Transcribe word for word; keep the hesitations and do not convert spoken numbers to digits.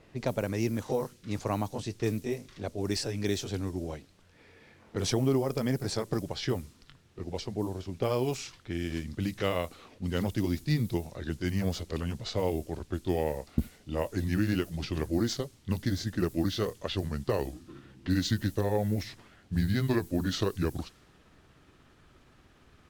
para medir mejor y en forma más consistente la pobreza de ingresos en Uruguay. Pero en segundo lugar también expresar preocupación. Preocupación por los resultados, que implica un diagnóstico distinto al que teníamos hasta el año pasado con respecto a la, el nivel y la composición de la pobreza. No quiere decir que la pobreza haya aumentado, quiere decir que estábamos midiendo la pobreza y